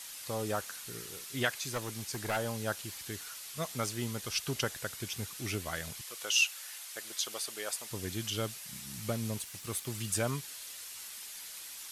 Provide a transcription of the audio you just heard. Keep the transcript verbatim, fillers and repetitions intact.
to, jak, jak ci zawodnicy grają, jakich tych, no nazwijmy to, sztuczek taktycznych używają. I to też jakby trzeba sobie jasno powiedzieć, że będąc po prostu widzem,